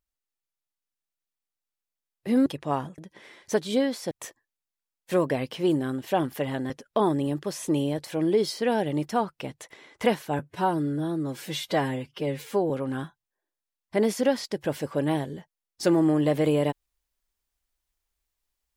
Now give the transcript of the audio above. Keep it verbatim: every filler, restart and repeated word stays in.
Hur mycket på allt, så att ljuset, frågar kvinnan framför henne, aningen på sned från lysrören i taket, träffar pannan och förstärker fårorna. Hennes röst är professionell, som om hon levererar